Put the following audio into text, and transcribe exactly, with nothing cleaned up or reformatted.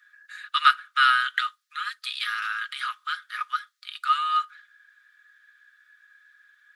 Ơ mà, mà được nó chị à, đi học á, đại học á, chị có